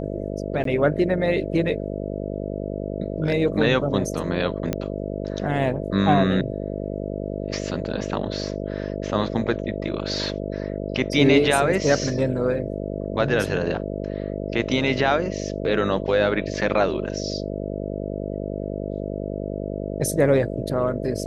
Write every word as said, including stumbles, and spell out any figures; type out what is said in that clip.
Bueno, igual tiene, me- tiene medio Medio punto en punto, esto. medio punto. A ver, Mm, dale. listo, entonces estamos, estamos competitivos. ¿Qué tiene Sí, sí, estoy llaves? aprendiendo de Voy a tirársela Venezuela. ya. ¿Qué tiene llaves, pero no puede abrir cerraduras? Eso ya lo había escuchado antes.